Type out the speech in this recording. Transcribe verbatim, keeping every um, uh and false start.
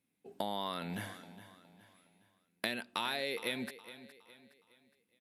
on, and I am